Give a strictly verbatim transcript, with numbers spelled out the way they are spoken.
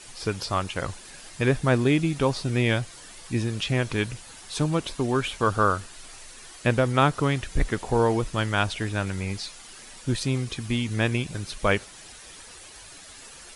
said Sancho, "and if my lady Dulcinea is enchanted, so much the worse for her. And I'm not going to pick a quarrel with my master's enemies, who seem to be many and spiteful."